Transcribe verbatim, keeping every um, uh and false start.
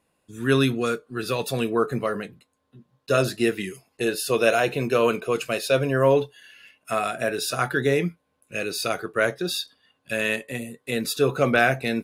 really what results only work environment does give you, is so that I can go and coach my seven-year-old uh, at his soccer game, at his soccer practice, and, and, and still come back and